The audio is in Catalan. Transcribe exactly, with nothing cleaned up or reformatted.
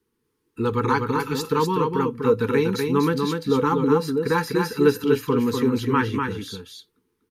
La barraca es troba a prop de terrenys només explorables gràcies a les transformacions màgiques.